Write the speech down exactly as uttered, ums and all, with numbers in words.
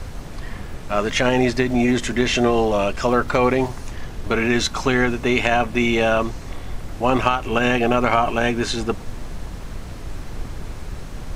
Uh, the Chinese didn't use traditional uh, color coding, but it is clear that they have the um, one hot leg, another hot leg. This is the